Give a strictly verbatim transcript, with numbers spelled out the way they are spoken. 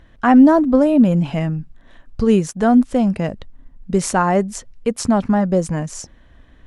I'm not blaming him. Please don't think it. Besides, it's not my business.